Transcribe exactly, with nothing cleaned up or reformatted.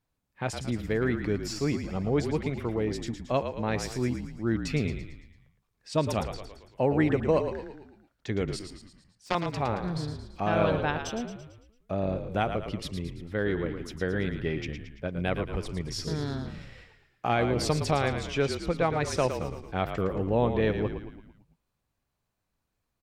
has to be very good sleep, and I'm always looking for ways to up my sleep routine. Sometimes I'll read a book to go to sleep. Sometimes mm-hmm. I'll... The Bachelor? Uh, that book keeps me very awake. It's very engaging. That never puts me to sleep. Mm. I will sometimes just put down my cell phone after a long day of looking.